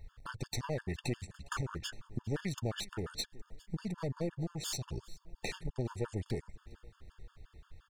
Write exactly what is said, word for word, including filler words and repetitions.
The time is getting tired. Raise my spirits. Need my mind more subtle, capable of everything.